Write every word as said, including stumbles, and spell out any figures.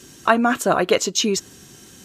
I matter, I get to choose.